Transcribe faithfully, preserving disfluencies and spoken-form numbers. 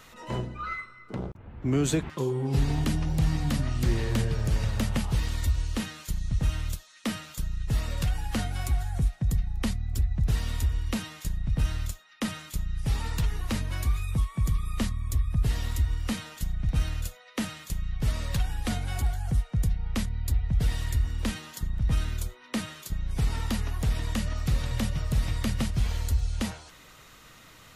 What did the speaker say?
Music. Oh yeah.